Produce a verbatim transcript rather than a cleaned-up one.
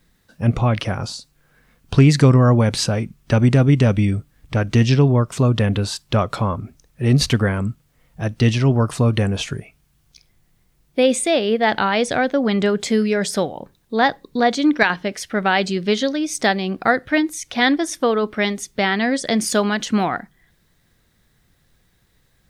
and podcasts, please go to our website, w w w dot digital workflow dentist dot com, at Instagram at Digital Workflow Dentistry. They say that eyes are the window to your soul. Let Legend Graphics provide you visually stunning art prints, canvas photo prints, banners, and so much more.